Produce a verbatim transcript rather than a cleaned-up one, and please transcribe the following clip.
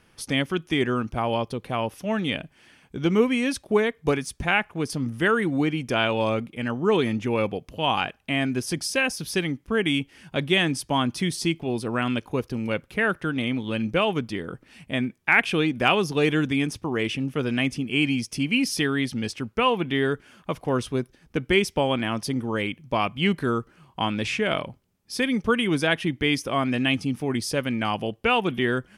Stanford Theater in Palo Alto, California. The movie is quick, but it's packed with some very witty dialogue and a really enjoyable plot. And the success of Sitting Pretty, again, spawned two sequels around the Clifton Webb character named Lynn Belvedere. And actually, that was later the inspiration for the nineteen eighties T V series Mister Belvedere, of course with the baseball announcing great Bob Uecker on the show. Sitting Pretty was actually based on the nineteen forty-seven novel Belvedere